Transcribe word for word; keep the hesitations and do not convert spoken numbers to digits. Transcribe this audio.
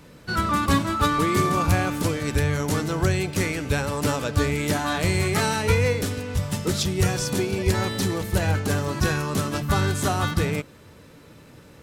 We were halfway there when the rain came down of a day, aye, aye, aye. But she asked me up to a flat downtown on a fine soft day.